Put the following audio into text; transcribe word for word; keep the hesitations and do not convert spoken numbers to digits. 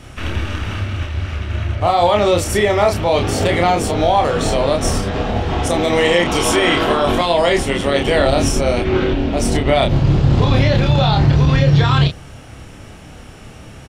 Uh, one of those T M S boats taking on some water, so that's something we hate to see for our fellow racers right there. That's uh, that's too bad. Who hit who? Uh, who hit Johnny?